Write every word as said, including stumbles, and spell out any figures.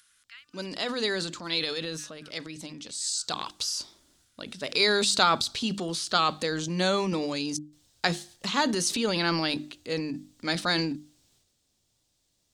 whenever there is a tornado, it is like everything just stops. Like, the air stops, people stop, there's no noise. I've had this feeling, and I'm like, and my friend